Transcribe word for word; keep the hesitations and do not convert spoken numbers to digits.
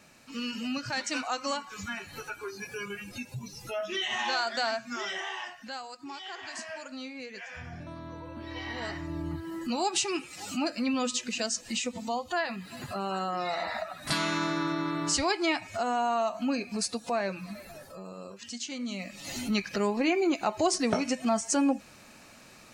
Мы хотим огла... Ты знаешь, кто такой Святой Валентин? Пусть скажет. Да, да. Да, вот Макар до сих пор не верит. Вот. Ну, в общем, мы немножечко сейчас еще поболтаем. Сегодня мы выступаем в течение некоторого времени, а после выйдет на сцену